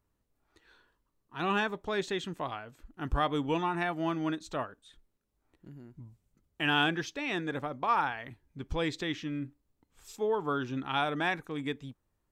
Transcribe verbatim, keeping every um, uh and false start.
I don't have a PlayStation five, and probably will not have one when it starts. Mm-hmm. And I understand that if I buy the PlayStation four version, I automatically get the